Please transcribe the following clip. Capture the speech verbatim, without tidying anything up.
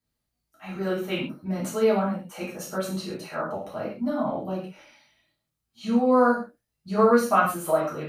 I really think mentally I wanna take this person to a terrible place. No, like, your your response is likely